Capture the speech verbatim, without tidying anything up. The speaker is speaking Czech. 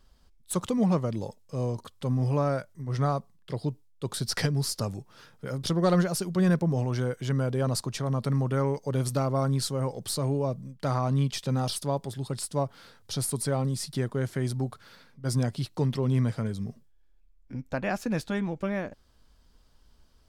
Co k tomuhle vedlo? K tomuhle možná trochu toxickému stavu. Předpokládám, že asi úplně nepomohlo, že, že média naskočila na ten model odevzdávání svého obsahu a tahání čtenářstva a posluchačstva přes sociální sítě, jako je Facebook, bez nějakých kontrolních mechanismů. Tady asi nestojím úplně